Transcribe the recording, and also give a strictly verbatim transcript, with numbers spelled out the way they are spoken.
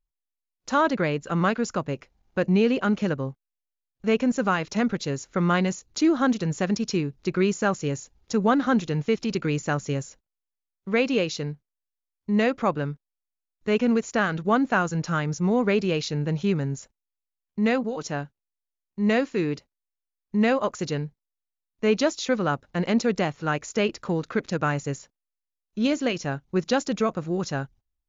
Tardigrades are microscopic, but nearly unkillable. They can survive temperatures from minus two hundred seventy-two degrees Celsius to one hundred fifty degrees Celsius. Radiation. No problem. They can withstand one thousand times more radiation than humans. No water. No food. No oxygen. They just shrivel up and enter a death-like state called cryptobiosis. Years later, with just a drop of water,